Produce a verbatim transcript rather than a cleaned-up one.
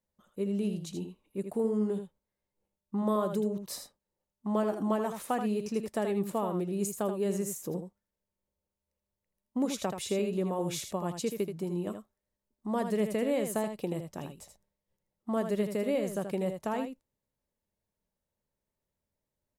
il-liġi ikun madut mal-affarijiet l-iktar infami li jistgħu jeżistu. Mhux ta' b'xejn li m'hawnx paċi fid-dinja. Madre Teresa kienet tajt. Madre Teresa kienet tajt